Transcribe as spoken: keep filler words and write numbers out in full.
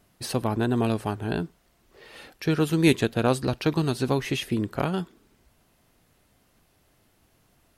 rysowane, namalowane. Czy rozumiecie teraz, dlaczego nazywał się Świnka?